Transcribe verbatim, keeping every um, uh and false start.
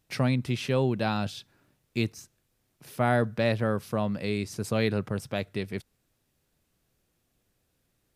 trying to show that it's far better from a societal perspective if